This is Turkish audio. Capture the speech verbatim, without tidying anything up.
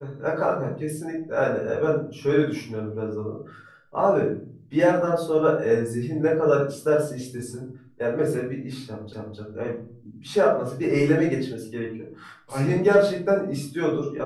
Ya kanka kesinlikle yani e, ben şöyle düşünüyorum biraz da bunu. Abi bir yerden sonra e, zihin ne kadar isterse istesin. Yani mesela bir iş yapacak, yapacak. Yani bir şey yapması, bir eyleme geçmesi gerekiyor. Zihin Aynen. gerçekten istiyordur.